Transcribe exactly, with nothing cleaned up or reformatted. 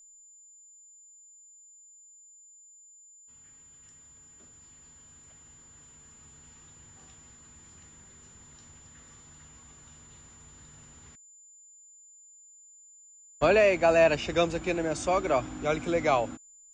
Olha aí, galera, chegamos aqui na minha sogra, ó, e olha que legal.